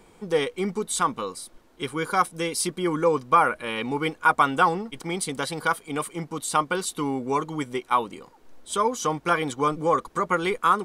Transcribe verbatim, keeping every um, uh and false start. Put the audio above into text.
The input samples. If we have the C P U load bar uh, moving up and down, it means it doesn't have enough input samples to work with the audio. So some plugins won't work properly and